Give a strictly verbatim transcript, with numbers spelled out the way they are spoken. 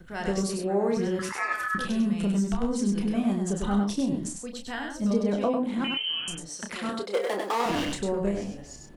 Those warriors came from imposing commands upon kings, and in their own house accounted it an honor to obey.